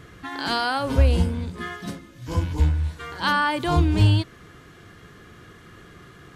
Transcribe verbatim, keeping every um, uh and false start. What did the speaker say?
a ring. I don't mean